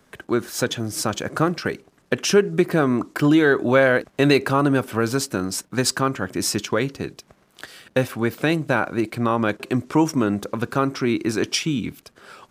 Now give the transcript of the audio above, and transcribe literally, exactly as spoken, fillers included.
with such and such a country. It should become clear where in the economy of resistance this contract is situated. If we think that the economic improvement of the country is achieved